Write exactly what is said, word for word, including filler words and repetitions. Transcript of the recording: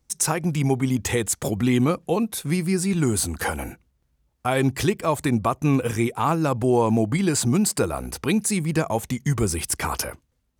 zeigen die Mobilitätsprobleme und wie wir sie lösen können. Ein Klick auf den Button Reallabor Mobiles Münsterland bringt Sie wieder auf die Übersichtskarte.